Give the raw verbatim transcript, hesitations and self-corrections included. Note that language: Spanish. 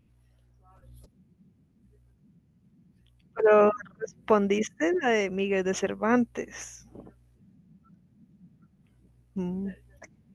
Pero respondiste la de Miguel de Cervantes. Mm.